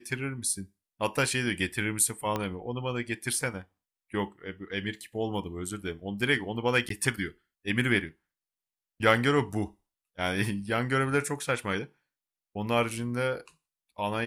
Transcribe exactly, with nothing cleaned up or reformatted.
getirir misin? Hatta şey diyor, getirir misin falan demiyor. Onu bana getirsene. Yok e, emir kipi olmadı bu, özür dilerim. Onu direkt onu bana getir diyor. Emir veriyor. Yan görev bu. Yani yan görevleri çok saçmaydı. Onun haricinde ana